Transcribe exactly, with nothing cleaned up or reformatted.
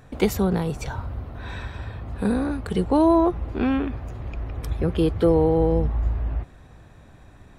떼소나이죠. 어, 그리고 음, 여기 또